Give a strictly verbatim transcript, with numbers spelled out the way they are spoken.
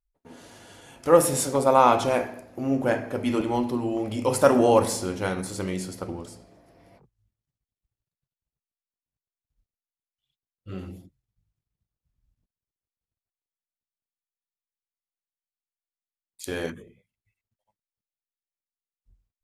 Però stessa cosa là, cioè, comunque, capitoli molto lunghi. O Star Wars, cioè, non so se hai mai visto Star Wars. Mm. Sì.